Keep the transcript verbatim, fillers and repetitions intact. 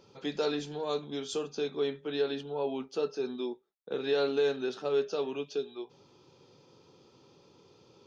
Kapitalismoak birsortzeko inperialismoa bultzatzen du, herrialdeen desjabetza burutzen du.